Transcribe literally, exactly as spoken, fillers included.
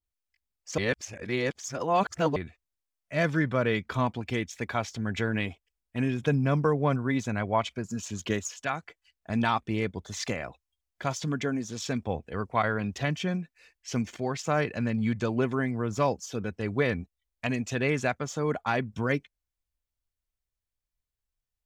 So it's, it's everybody complicates the customer journey. And it is the number one reason I watch businesses get stuck and not be able to scale. Customer journeys are simple. They require intention, some foresight, and then you delivering results so that they win. And in today's episode, I break